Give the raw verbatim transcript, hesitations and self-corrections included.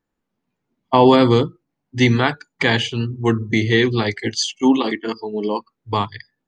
However, the McCashin would behave like its true lighter homologue by